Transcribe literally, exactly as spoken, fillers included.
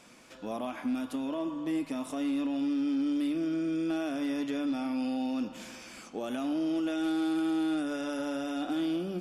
ورحمة ربك خير مما يجمعون ولولا أن